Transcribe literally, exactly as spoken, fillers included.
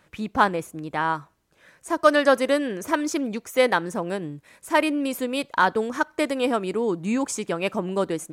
비판했습니다. 사건을 저지른 삼십육 세 남성은 살인 미수 및 아동 학대 등의 혐의로 뉴욕시경에 검거됐습니다.